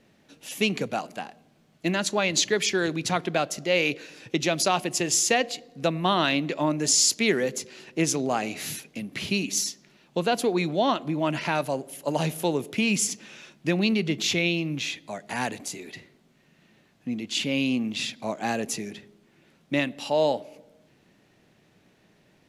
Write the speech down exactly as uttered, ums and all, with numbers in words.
Think about that. And that's why in Scripture we talked about today, it jumps off. It says, set the mind on the Spirit is life and peace. Well, if that's what we want, we want to have a, a life full of peace, then we need to change our attitude. We need to change our attitude. Man, Paul,